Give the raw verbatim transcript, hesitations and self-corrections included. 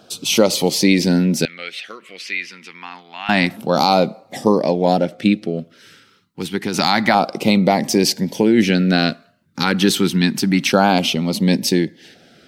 stressful seasons and most hurtful seasons of my life where I hurt a lot of people was because I got came back to this conclusion that I just was meant to be trash and was meant to